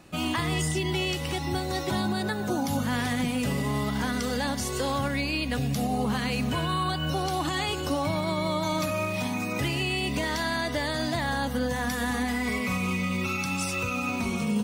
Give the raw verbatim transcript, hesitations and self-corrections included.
Ay kilig at mga drama ng buhay mo, ang love story ng buhay mo at buhay ko. Brigada Love Life.